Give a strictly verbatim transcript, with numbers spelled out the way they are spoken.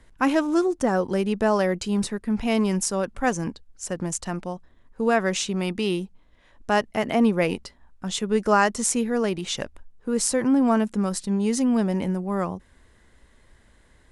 "I have little doubt Lady Bellair deems her companion so at present," said Miss Temple, "whoever she may be. But, at any rate, I shall be glad to see her ladyship, who is certainly one of the most amusing women in the world."